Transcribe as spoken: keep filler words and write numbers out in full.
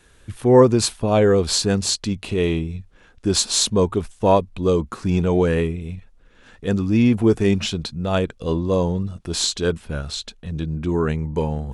Before this fire of sense decay, this smoke of thought blow clean away, and leave with ancient night alone the steadfast and enduring bone.